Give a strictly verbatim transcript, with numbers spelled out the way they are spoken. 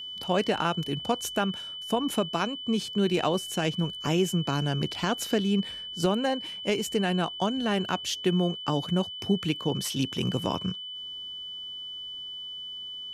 Heute Abend in Potsdam vom Verband nicht nur die Auszeichnung Eisenbahner mit Herz verliehen, sondern er ist in einer Online-Abstimmung auch noch Publikumsliebling geworden.